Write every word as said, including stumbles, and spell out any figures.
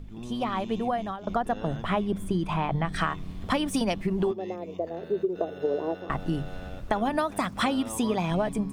ที่ย้ายไปด้วยเนาะแล้วก็จะเปิดไพ่ยิปซีแทนนะคะไพ่ยิปซีเนี่ยพิมพ์ดูมานานเหมือนกันนะจริงๆก่อนโหราศาสตร์อีกแต่ว่านอกจากไพ่ยิปซีแล้วอะจริง